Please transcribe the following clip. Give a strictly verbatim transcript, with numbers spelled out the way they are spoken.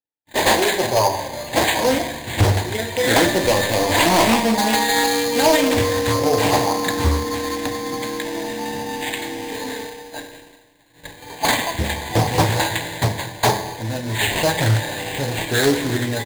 Isabel. Oh, yes, sir. Isabel, tell us. Oh. Have a nice showing. Oh, wow. And then there's a second set of stairs leading up